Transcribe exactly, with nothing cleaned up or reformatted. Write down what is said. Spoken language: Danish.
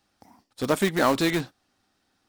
Så der fik vi afdækket